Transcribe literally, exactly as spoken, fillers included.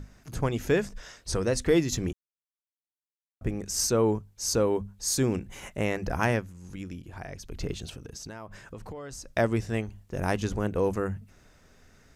the twenty-fifth. So that's crazy to me. So, so soon. And I have really high expectations for this. Now, of course, everything that I just went over